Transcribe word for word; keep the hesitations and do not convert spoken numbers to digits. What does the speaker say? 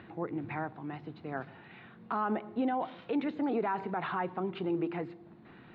important and powerful message there. Um, you know, interesting that you'd ask about high functioning, because